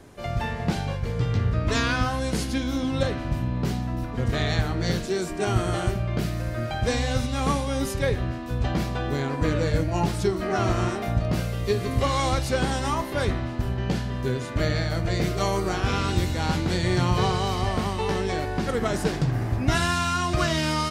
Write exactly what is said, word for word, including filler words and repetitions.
Now it's too late, the damage is done. There's no escape when I really want to run. Is it fortune or fate? This merry-go-round you got me on. Yeah, everybody sing. Now